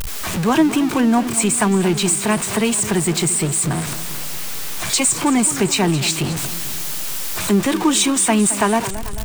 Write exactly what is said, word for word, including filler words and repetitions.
Doar în timpul nopții s-au înregistrat treisprezece seisme. Ce spune specialiștii? În Târgu Jiu s-a instalat